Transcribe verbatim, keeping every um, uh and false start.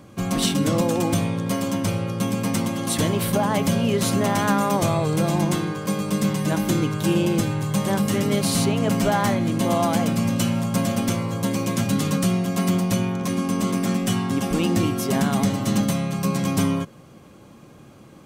But you know, twenty-five years now, all alone, nothing to give, nothing to sing about anymore. You bring me down.